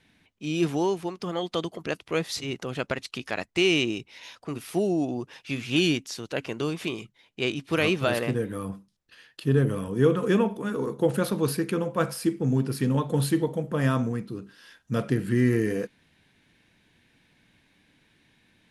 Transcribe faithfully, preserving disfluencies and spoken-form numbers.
E vou, vou me tornar um lutador completo pro U F C. Então já pratiquei karatê, kung fu, jiu-jitsu, taekwondo, enfim. E, aí por aí Rapaz, vai, que né? legal. Que legal. Eu, não- eu não, eu confesso a você que eu não participo muito, assim, não consigo acompanhar muito na T V